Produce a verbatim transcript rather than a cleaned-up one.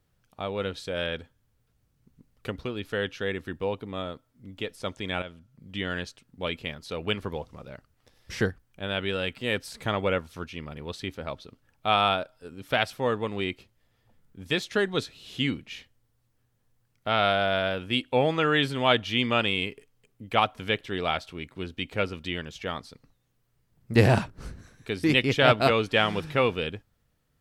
I would have said completely fair trade. If you're Bulkema, get something out of D'Ernest while you can. So win for Bulkema there. Sure. And I'd be like, yeah, it's kind of whatever for G-Money. We'll see if it helps him. Uh, fast forward one week. This trade was huge. Uh, the only reason why G-Money got the victory last week was because of D'Ernest Johnson. Yeah. Because Nick yeah. Chubb goes down with COVID.